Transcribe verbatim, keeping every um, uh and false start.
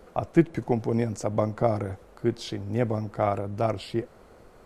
atât pe componența bancară cât și nebancară, dar și